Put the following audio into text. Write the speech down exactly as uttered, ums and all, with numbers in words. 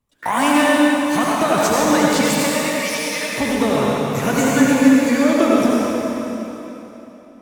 Aynen. Hatta şu anda iki yüz T L'lik kodu da var. Hadi hemen indirin, iyi olur.